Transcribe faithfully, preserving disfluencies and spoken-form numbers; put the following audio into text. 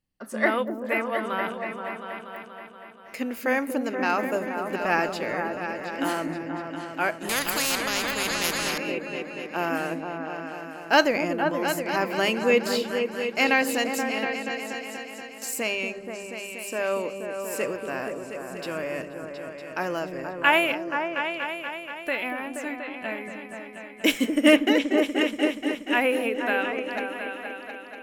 Nope, they will not. Confirmed from the mouth of the badger. Um, our, your queen, my queen, uh, other animals have language and are sentient, saying. So sit with that, enjoy it. I love it. I, I, I, the Arans are. I hate them.